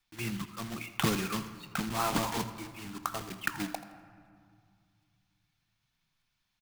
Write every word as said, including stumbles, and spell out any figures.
impinduka mu itorero zituma habaho impinduka mu gihugu.